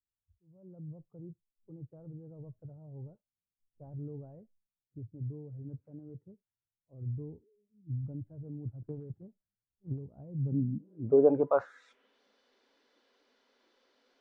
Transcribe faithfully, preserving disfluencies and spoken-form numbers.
सुबह लगभग करीब पौने चार बजे का वक्त रहा होगा। चार लोग आए जिसमें दो हेलमेट पहने हुए थे और दो गमछा से मुँह ढके हुए थे। लोग आए, दो जन के पास